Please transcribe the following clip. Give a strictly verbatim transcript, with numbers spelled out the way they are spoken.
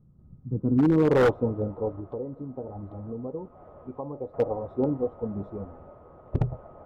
Determina les relacions entre els diferents integrants del número i com aquestes relacions les condiciona.